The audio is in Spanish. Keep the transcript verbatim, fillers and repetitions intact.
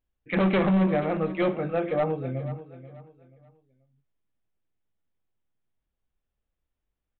Creo que vamos ganando, quiero pensar que vamos ganando.